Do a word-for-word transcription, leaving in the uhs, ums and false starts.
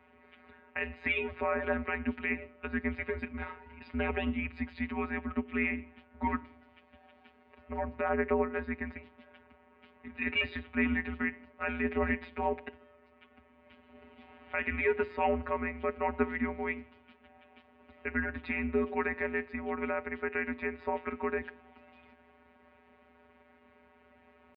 And same file I'm trying to play. As you can see, Snapdragon eight sixty-two was able to play good. Not bad at all, as you can see. At least it played a little bit, and later on it stopped. I can hear the sound coming, but not the video moving. Let me try to change the codec and let's see what will happen if I try to change software codec.